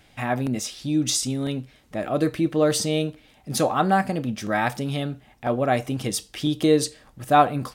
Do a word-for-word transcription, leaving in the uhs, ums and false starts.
having this huge ceiling that other people are seeing. And so I'm not going to be drafting him at what I think his peak is without including